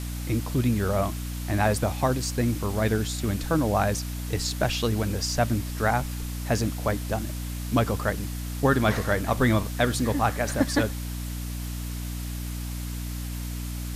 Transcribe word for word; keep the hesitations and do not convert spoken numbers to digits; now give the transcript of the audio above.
including your own. And that is the hardest thing for writers to internalize, especially when the seventh draft hasn't quite done it. Michael Crichton. Word to Michael Crichton. I'll bring him up every single podcast episode.